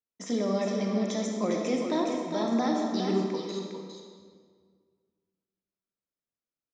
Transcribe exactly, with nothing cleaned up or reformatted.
Es el hogar de muchas orquestas, bandas y grupos.